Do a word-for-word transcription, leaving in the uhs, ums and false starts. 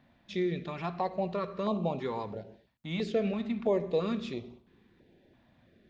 então já está contratando mão de obra. E isso é muito importante